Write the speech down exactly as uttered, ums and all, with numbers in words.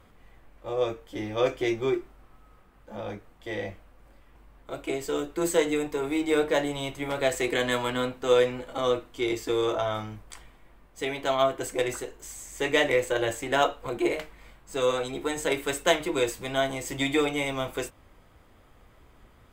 Okay, okay, good. Okay. Okay, so tu saja untuk video kali ni. Terima kasih kerana menonton. Okay, so um, saya minta maaf atas segala, segala salah silap. Okay, so ini pun saya first time cuba. Sebenarnya sejujurnya memang first